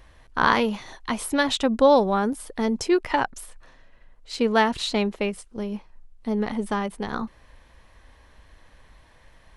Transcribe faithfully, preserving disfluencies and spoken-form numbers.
I, I smashed a bowl once, and two cups. She laughed shamefacedly and met his eyes now.